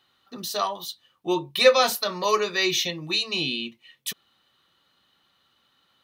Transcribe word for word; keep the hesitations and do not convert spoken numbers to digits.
themselves will give us the motivation we need to